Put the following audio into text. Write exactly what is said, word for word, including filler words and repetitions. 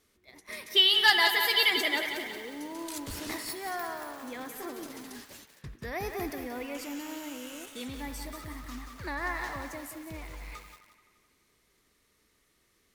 品がなさすぎるんじゃなくて、おお、その視野よそうだな。随分と余裕じゃない。君が一緒だからかな。まあお上手ね。